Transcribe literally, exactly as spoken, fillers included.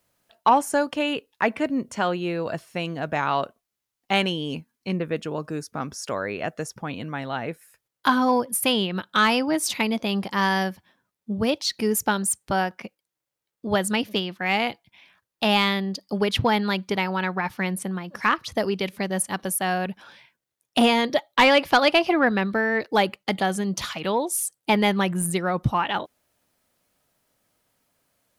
Also, Kate, I couldn't tell you a thing about any individual Goosebumps story at this point in my life. Oh, same. I was trying to think of which Goosebumps book was my favorite and which one, like, did I wanna reference in my craft that we did for this episode. And I, like, felt like I could remember, like, a dozen titles and then, like, zero plot elements.